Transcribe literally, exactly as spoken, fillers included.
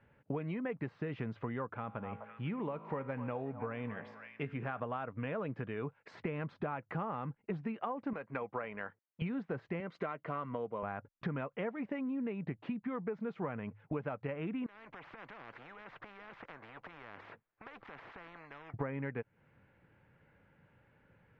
When you make decisions for your company, you look for the no-brainers. If you have a lot of mailing to do, Stamps dot com is the ultimate no-brainer. Use the Stamps dot com mobile app to mail everything you need to keep your business running with up to eighty-nine percent off U S P S and U P S. Make the same no-brainer decision.